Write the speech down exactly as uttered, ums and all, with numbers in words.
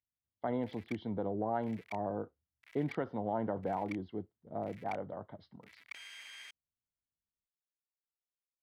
financial institution that aligned our interests and aligned our values with uh, that of our customers.